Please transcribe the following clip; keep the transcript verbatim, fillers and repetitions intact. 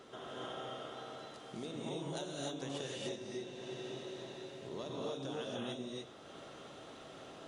منهم المتشدد والمتعنت